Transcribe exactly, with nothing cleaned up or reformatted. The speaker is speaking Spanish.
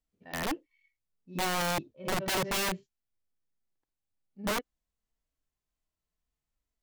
Y entonces, no